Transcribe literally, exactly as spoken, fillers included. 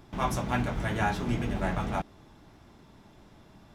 ความสัมพันธ์กับภรรยาช่วงนี้เป็นอย่างไรบ้างครับ